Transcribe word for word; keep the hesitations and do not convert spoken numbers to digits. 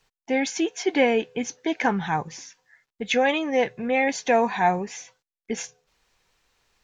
Their seat today is Bickham House, adjoining the Maristow House estate.